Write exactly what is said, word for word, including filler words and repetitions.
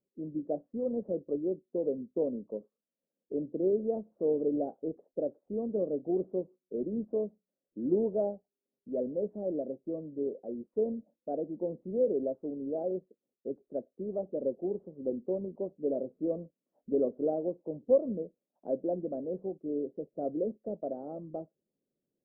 indicaciones al proyecto Bentónicos, entre ellas sobre la extracción de los recursos erizos, luga y almeja en la región de Aysén para que considere las unidades extractivas de recursos bentónicos de la región de los lagos conforme al plan de manejo que se establezca para ambas